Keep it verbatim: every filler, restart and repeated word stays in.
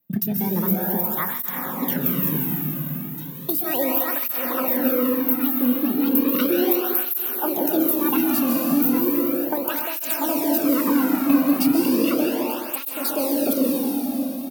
Wir werden aber fünfzig Jahre. Ich war in der und im Trainingslager hatte ich schon und dachte, ich wäre durch den Abend gesprungen hatte, das durch den